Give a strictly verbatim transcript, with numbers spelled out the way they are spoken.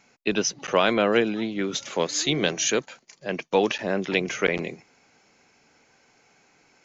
It is primarily used for seamanship and boat handling training.